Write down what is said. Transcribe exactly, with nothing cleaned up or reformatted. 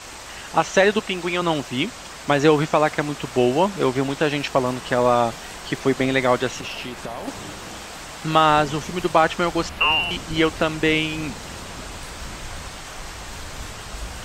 A série do Pinguim eu não vi, mas eu ouvi falar que é muito boa. Eu ouvi muita gente falando que ela que foi bem legal de assistir e tal. Mas o filme do Batman eu gostei e eu também...